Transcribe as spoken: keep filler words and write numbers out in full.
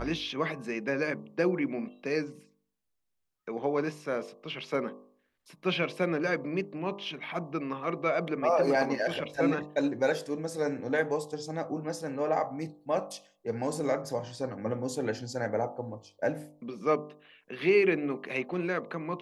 معلش واحد زي ده لعب دوري ممتاز وهو لسه ستاشر سنة. ستاشر سنة لعب مية ماتش لحد النهارده قبل ما اه يتم يعني أخ- تمنتاشر خلي سنة. خلي بلاش تقول مثلا انه لعب وهو ستاشر سنه، قول مثلا ان هو لعب مية ماتش لما وصل لعب سبعة عشر سنه. امال لما وصل ل عشرين سنه يبقى لعب كام ماتش؟ ألف. بالظبط. غير انه ك- هيكون لعب كام ماتش